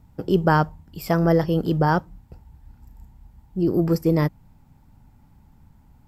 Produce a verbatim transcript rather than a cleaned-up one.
ibap, isang malaking ibap. Iubos din natin.